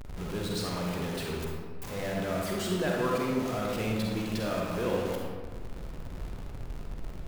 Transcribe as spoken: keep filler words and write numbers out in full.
the business I might get into. And uh, through some networking, I came to meet uh, Bill.